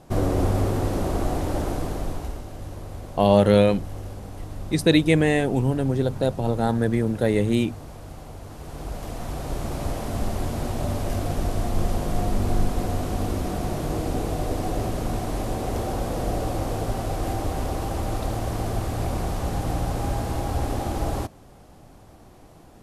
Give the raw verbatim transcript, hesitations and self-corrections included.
और इस तरीके में उन्होंने मुझे लगता है पहलगाम में भी उनका यही